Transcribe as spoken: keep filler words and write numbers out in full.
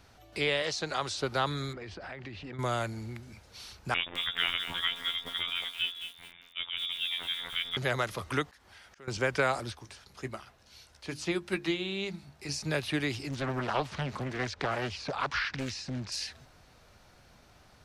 E R S in Amsterdam ist eigentlich immer ein... Wir haben einfach Glück, schönes Wetter, alles gut, prima. Zur C O P D ist natürlich in so einem laufenden Kongress gar nicht so abschließend